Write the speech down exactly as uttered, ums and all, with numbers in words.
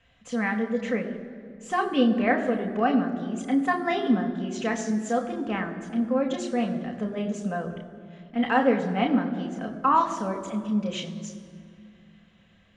surrounded the tree, some being barefooted boy monkeys and some lady monkeys dressed in silken gowns and gorgeous raiment of the latest mode, and others men monkeys of all sorts and conditions.